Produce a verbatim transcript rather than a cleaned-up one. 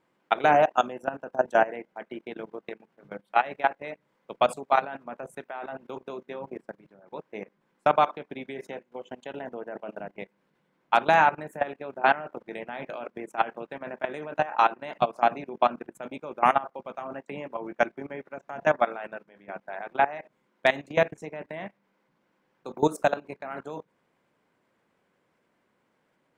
अगला है अमेज़न तथा जायरे घाटी के लोगों के मुख्य व्यवसाय क्या थे? तो पशुपालन, मत्स्य पालन, दुग्ध उद्योग, ये सभी जो है वो थे। सब आपके प्रीवियस ईयर क्वेश्चन चल रहे हैं दो हज़ार पंद्रह के। अगला है आग्नेय शैल के उदाहरण, तो ग्रेनाइट और बेसाल्ट होते हैं। मैंने पहले ही बताया आग्नेय, अवसादी, रूपांतरित, सभी का उदाहरण आपको पता होने चाहिए। बहुविकल्पी में भी प्रश्न आता है, वन लाइनर में भी आता है। अगला है पैंजिया किसे कहते हैं? तो भूस्खलन के कारण जो